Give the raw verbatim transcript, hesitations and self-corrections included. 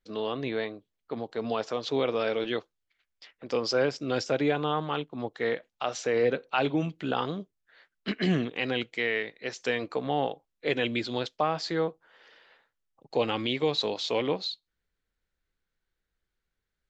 desnudan y ven, como que muestran su verdadero yo. Entonces, no estaría nada mal como que hacer algún plan en el que estén como en el mismo espacio, con amigos o solos,